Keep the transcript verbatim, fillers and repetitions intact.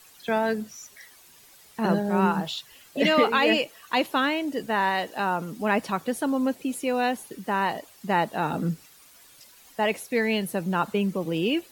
drugs. Oh um, gosh. You know, yeah. I, I find that, um, when I talk to someone with P C O S, that, that, um, that experience of not being believed